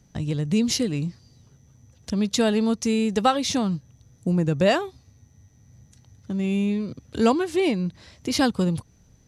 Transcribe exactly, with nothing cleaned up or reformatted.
הילדים שלי תמיד שואלים אותי, דבר ראשון, הוא מדבר? אני לא מבין. תשאל קודם